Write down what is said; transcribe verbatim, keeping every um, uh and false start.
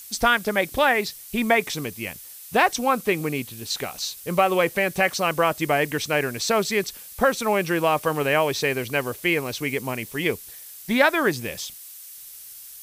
it's time to make plays, he makes them at the end. That's one thing we need to discuss. And by the way, Fan Text Line brought to you by Edgar Snyder and Associates, personal injury law firm where they always say there's never a fee unless we get money for you. The other is this.